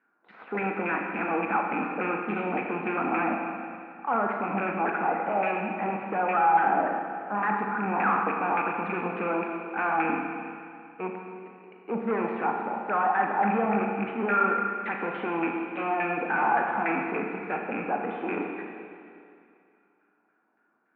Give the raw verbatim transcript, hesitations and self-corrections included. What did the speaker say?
Creating that camera without things overheating like they do on my R X one hundred Mark five A. And so uh, I have to clean my office. My office is ridiculous. Um, it's it's very stressful. So I, I've, I'm dealing with computer tech issues and uh, trying to, to set things up issues.